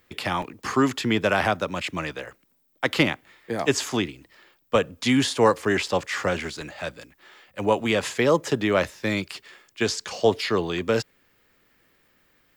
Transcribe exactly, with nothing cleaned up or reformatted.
account, prove to me that I have that much money there. I can't. Yeah. It's fleeting. But do store up for yourself treasures in heaven. And what we have failed to do, I think, just culturally, but